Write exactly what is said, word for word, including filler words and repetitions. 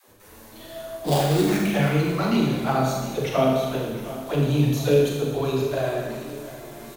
Why were you carrying money? Asked the tribesman when he had searched the boy's bag.